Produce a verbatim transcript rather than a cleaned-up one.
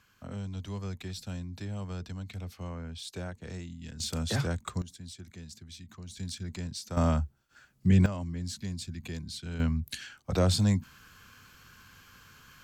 øh, når du har været gæst herinde, det har jo været det, man kalder for øh, stærk A I, altså ja. stærk kunstig intelligens, det vil sige kunstig intelligens, der minder om menneskelig intelligens. Øh, og der er sådan en